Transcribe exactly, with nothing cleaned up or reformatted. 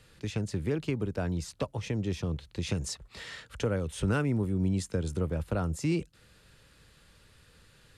tysięcy, w Wielkiej Brytanii sto osiemdziesiąt tysięcy. Wczoraj o tsunami mówił minister zdrowia Francji.